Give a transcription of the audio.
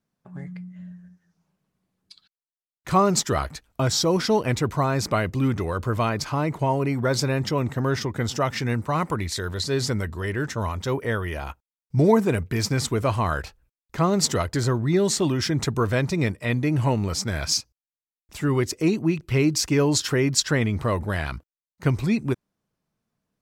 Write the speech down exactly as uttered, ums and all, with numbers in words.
Work. Construct, a social enterprise by Blue Door, provides high-quality residential and commercial construction and property services in the Greater Toronto Area. More than a business with a heart, Construct is a real solution to preventing and ending homelessness. Through its eight-week paid skills trades training program, complete with